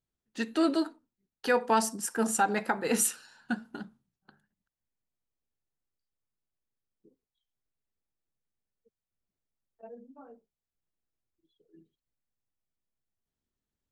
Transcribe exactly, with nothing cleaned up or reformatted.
De tudo que eu posso descansar minha cabeça.